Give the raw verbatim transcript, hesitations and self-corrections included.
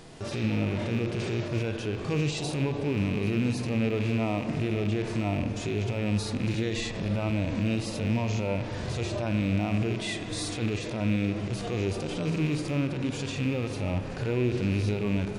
Tego typu rzeczy. Korzyści są ogólne. Z jednej strony rodzina wielodzietna, przyjeżdżając gdzieś w dane miejsce, może coś taniej nabyć, z czegoś taniej skorzystać. A z drugiej strony taki przedsiębiorca kreuje ten wizerunek